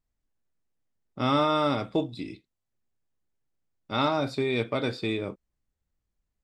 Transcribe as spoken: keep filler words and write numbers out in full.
Ah, P U B G. Ah, sí, es parecido.